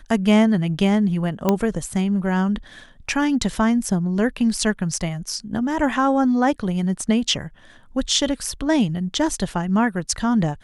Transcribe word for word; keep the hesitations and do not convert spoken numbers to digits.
Again and again he went over the same ground, trying to find some lurking circumstance, no matter how unlikely in its nature, which should explain and justify Margaret's conduct.